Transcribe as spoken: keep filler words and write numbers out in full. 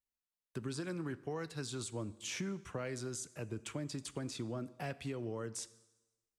The Brazilian Report has just won two prizes at the twenty twenty-one Appy Awards,